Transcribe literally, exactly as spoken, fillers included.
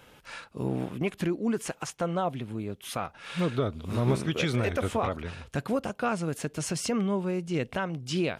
некоторые улицы останавливаются. Ну да, москвичи знают эту проблему. Так вот, оказывается, это совсем новая идея. Там, где